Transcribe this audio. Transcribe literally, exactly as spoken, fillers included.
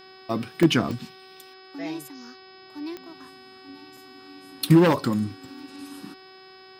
Good job. Thanks. You're welcome.